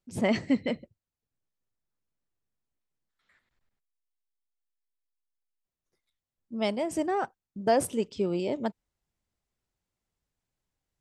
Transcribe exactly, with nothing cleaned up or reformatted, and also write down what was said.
से- मैंने ऐसे ना दस लिखी हुई है मत।